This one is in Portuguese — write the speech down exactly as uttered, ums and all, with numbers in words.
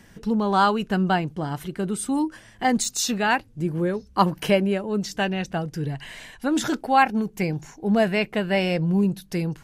pelo Malawi e também pela África do Sul, antes de chegar, digo eu, ao Quénia, onde está nesta altura. Vamos recuar no tempo. Uma década é muito tempo